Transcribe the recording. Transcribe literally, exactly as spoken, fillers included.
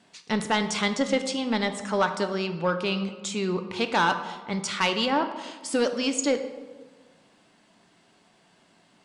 and spend ten to fifteen minutes collectively working to pick up and tidy up. So at least it